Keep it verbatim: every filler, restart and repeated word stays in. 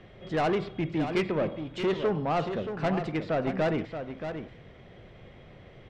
चालीस PP kit व छह सौ मास्क खंड चिकित्सा अधिकारी